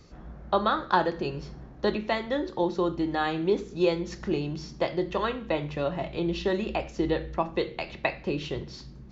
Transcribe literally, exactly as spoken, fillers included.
Among other things, the defendants also deny Miss Yen's claims that the joint venture had initially exceeded profit expectations